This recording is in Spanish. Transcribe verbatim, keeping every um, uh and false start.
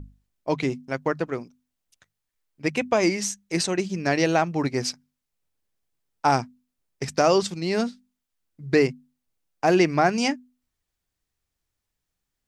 Ok, la cuarta pregunta. ¿De qué país es originaria la hamburguesa? A, Estados Unidos. B, Alemania.